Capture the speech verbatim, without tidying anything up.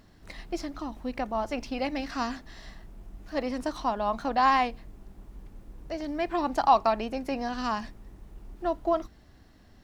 ดิฉันขอคุยกับบอสอีกทีได้ไหมคะเผื่อดิฉันจะขอร้องเขาได้ดิฉันไม่พร้อมจะออกตอนนี้จริงๆอะค่ะรบกวน